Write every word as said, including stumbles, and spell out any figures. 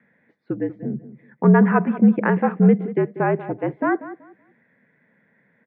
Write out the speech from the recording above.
zu wissen. Und dann habe ich mich einfach mit der Zeit verbessert.